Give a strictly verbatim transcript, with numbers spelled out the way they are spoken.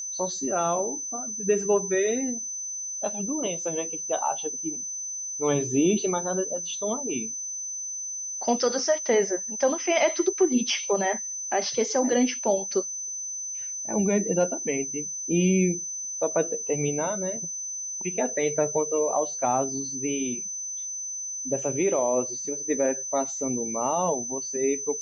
social de desenvolver essas doenças, né, que a gente acha que não existem, mas elas estão aí. Com toda certeza. Então, no fim, é tudo político, né? Acho que esse é o grande ponto. É um grande, exatamente. E, só para terminar, né, fique atenta quanto aos casos de, dessa virose. Se você estiver passando mal, você